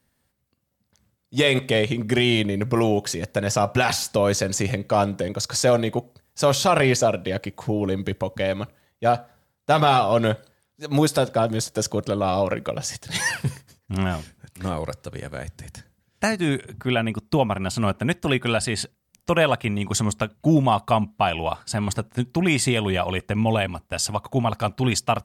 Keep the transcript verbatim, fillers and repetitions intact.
Jenkkeihin greenin blueksi, että ne saa Blastoisen siihen kanteen, koska se on niinku, se on Charizardiakin coolimpi Pokemon. Ja tämä on, muistatkaa myös, että skuutellaan aurinkolla sitten. No. Naurettavia väitteitä. Täytyy kyllä niinku tuomarina sanoa, että nyt tuli kyllä siis todellakin niinku semmoista kuumaa kamppailua, semmoista, että nyt tuli sieluja olitte molemmat tässä, vaikka kummallakaan tuli start,